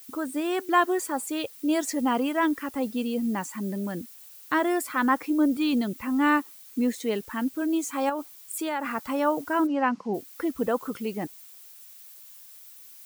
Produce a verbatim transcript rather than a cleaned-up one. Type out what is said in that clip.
आंखौ जेब्लाबो सासे नेरसोनारि रां खाथायगिरि होन्ना सान्दोंमोन आरो सानाखैमोन दि नोंथाङा मिउचुयेल फान्डफोरनि सायाव शेयार हाथायाव गावनि रांखौ खैफोदाव खोख्लैगोन।